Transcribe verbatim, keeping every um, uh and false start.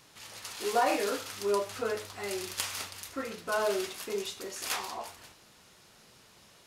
Later, we'll put a pretty bow to finish this off.